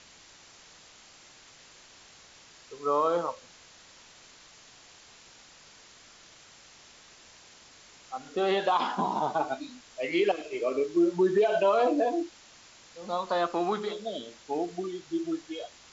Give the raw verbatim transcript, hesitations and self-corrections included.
Đúng rồi, học anh chơi hiện đại. Anh nghĩ là chỉ có đến bùi, bùi viện thôi, đúng không? Tại là phố Bùi Viện này, phố Bùi Bùi Viện.